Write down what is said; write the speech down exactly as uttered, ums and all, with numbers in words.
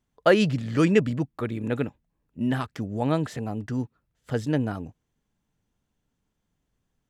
ꯑꯩꯒꯤ ꯂꯣꯏꯅꯕꯤꯕꯨ ꯀꯔꯦꯝꯅꯒꯅꯨ! ꯅꯍꯥꯛꯀꯤ ꯋꯥꯉꯥꯡ-ꯁꯉꯥꯡꯗꯨ ꯐꯖꯅ ꯉꯥꯡꯉꯨ!